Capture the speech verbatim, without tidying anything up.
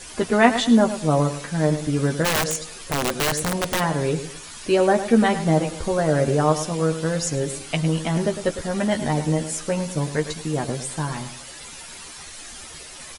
The directional flow of current be reversed by reversing the battery. The electromagnetic polarity also reverses, and the end of the permanent magnet swings over to the other side.